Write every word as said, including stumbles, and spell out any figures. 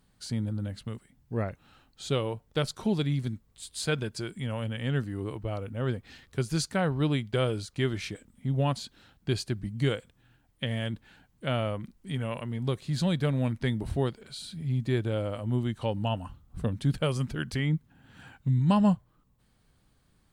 scene in the next movie. Right. So that's cool that he even said that to, you know, in an interview about it and everything, because this guy really does give a shit. He wants this to be good. And, um, you know, I mean, look, he's only done one thing before this. He did uh, a movie called Mama from two thousand thirteen. Mama.